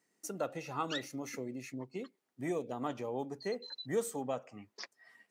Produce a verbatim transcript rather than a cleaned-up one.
سم دا پیش همه شما شاهدی شما که بیا دما جواب بده بیا صحبت کنیم